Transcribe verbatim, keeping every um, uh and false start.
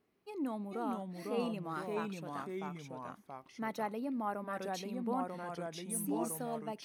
یه نومورا خیلی موفق شدن. مجله مارو مارو چیمبون سی سال و